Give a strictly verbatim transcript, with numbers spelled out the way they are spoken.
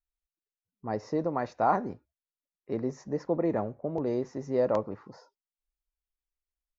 Mais cedo ou mais tarde, eles descobrirão como ler esses hieróglifos.